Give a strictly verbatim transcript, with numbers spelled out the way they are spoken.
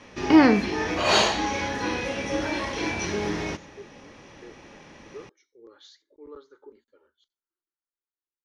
Brots o acícules de coníferes.